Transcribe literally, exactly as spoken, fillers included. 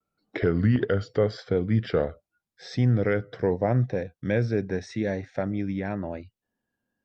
ke li estas feliĉa, sin retrovante meze de siaj familianoj.